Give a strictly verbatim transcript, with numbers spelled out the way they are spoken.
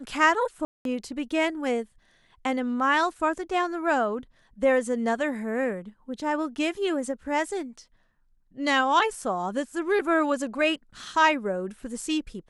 cattle for you to begin with, and a mile farther down the road there is another herd, which I will give you as a present." Now I saw that the river was a great high road for the sea people.